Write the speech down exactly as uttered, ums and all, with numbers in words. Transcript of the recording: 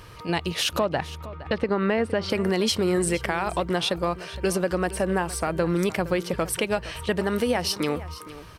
na ich szkodę. Dlatego my zasięgnęliśmy języka od naszego luzowego mecenasa Dominika Wojciechowskiego, żeby nam wyjaśnił,